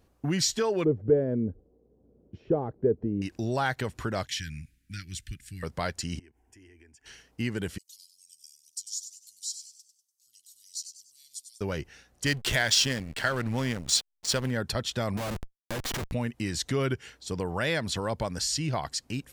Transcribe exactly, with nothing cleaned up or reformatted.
we still would have been shocked at the lack of production that was put forth by T. T. Higgins, even if he, by the way, did cash in. Kyren Williams, seven-yard touchdown run. Extra point is good. So the Rams are up on the Seahawks, eight